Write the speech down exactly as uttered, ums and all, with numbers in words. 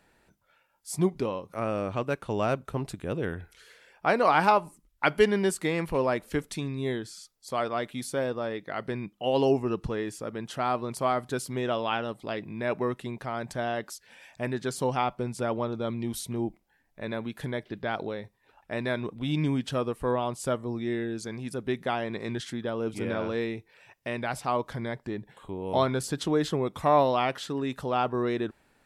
Snoop Dogg. Uh, how'd that collab come together? I know. I have. I've been in this game for like fifteen years. So I, like you said, like I've been all over the place. I've been traveling. So I've just made a lot of like networking contacts. And it just so happens that one of them knew Snoop. And then we connected that way. And then we knew each other for around several years. And he's a big guy in the industry that lives yeah. in L A. And that's how it connected. Cool. On the situation with Carl, I actually collaborated